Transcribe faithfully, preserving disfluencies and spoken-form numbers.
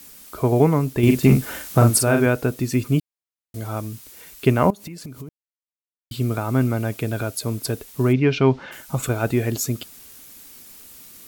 Corona und Dating waren zwei Wörter, die sich nicht haben. Genau aus diesen Gründen ich im Rahmen meiner Generation Z Radioshow auf Radio Helsinki